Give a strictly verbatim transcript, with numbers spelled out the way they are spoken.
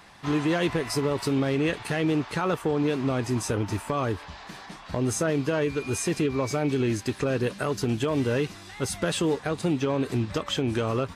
The apex of Elton Mania came in California nineteen seventy-five. On the same day that the city of Los Angeles declared it Elton John Day, a special Elton John induction gala